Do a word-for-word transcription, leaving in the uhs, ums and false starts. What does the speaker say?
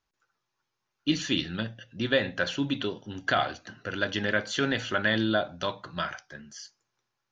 Il film diventa subito un cult per la generazione flanella Doc Martens.